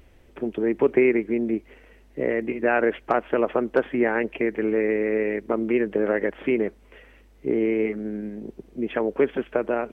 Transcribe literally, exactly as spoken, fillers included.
appunto dei poteri, quindi eh, di dare spazio alla fantasia anche delle bambine e delle ragazzine. E, diciamo, questa è stata